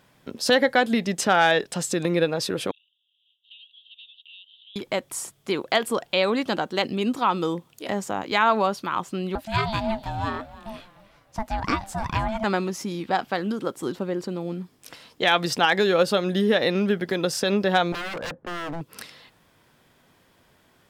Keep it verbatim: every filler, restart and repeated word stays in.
Så jeg kan godt lide, at de tager, tager stilling i den her situation. At det er jo altid ærgerligt, når der er et land mindre med. Altså, jeg er jo også meget sådan... Jo flere lande bedre. Så det er jo altid ærgerligt, når man må sige i hvert fald midlertidigt farvel til nogen. Ja, og vi snakkede jo også om lige her, inden vi begyndte at sende det her med, at...